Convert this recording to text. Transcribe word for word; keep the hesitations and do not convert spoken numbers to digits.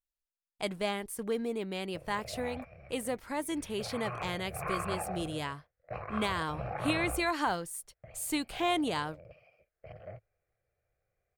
Advanced Women in Manufacturing is a presentation of Annex Business Media. Now, here's your host, Sukanya.